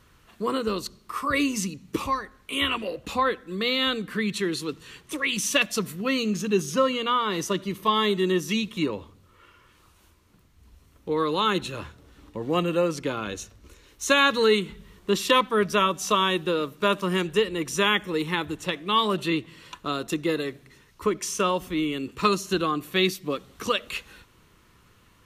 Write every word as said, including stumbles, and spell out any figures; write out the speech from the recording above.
One of those crazy part animal, part man creatures with three sets of wings and a zillion eyes like you find in Ezekiel or Elijah or one of those guys. Sadly, the shepherds outside of Bethlehem didn't exactly have the technology uh, to get a quick selfie and post it on Facebook. Click.